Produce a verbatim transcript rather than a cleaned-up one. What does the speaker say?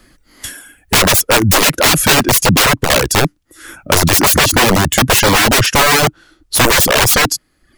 Ja, was äh, direkt auffällt, ist die Bandbreite. Also das ist nicht nur die typische Radarsteuer, so wie es aussieht.